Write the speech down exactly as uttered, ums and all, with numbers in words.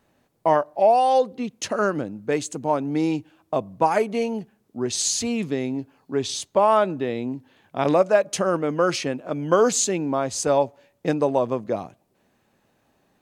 are all determined based upon me abiding, receiving, responding. I love that term, immersion, immersing myself in the love of God.